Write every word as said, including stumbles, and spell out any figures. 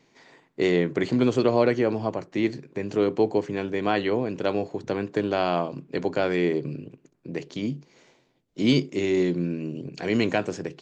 Eh, por ejemplo, nosotros ahora que vamos a partir dentro de poco, final de mayo, entramos justamente en la época de, de esquí y eh, a mí me encanta hacer esquí.